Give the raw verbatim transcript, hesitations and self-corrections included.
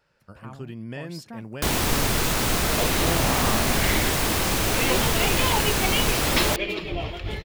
including men's and women's.